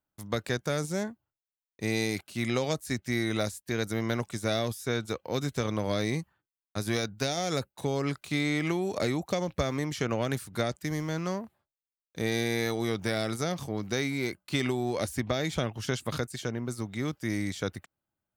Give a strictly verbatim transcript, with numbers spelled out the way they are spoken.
בקטע הזה, כי לא רציתי להסתיר את זה ממנו, כי זה היה עושה את זה עוד יותר נוראי, אז הוא ידע על הכל כאילו, היו כמה פעמים שנורא נפגעתי ממנו, הוא יודע על זה, אנחנו די, כאילו, הסיבה היא שאנחנו שש וחצי שנים בזוגיות, היא שהתקשורת